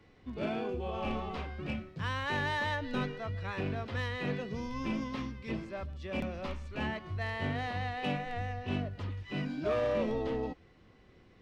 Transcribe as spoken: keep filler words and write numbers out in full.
I'm not the kind of man who gives up just like that. No.